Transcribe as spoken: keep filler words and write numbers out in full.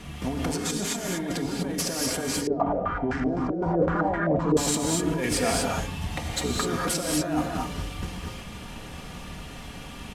And we position the framing with the root base side facing up. We'll move to the frame which is also the root base side. So clear our side now.